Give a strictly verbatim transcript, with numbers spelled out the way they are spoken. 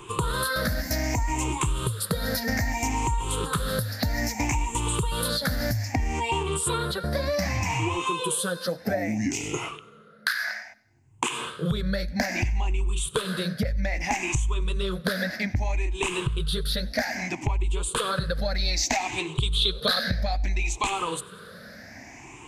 Welcome to Saint-Tropez. Oh, yeah. We make money, money we spending, get mad honey, swimming in women, imported linen, Egyptian cotton. The party just started, the party ain't stopping, keep shit popping, popping these bottles.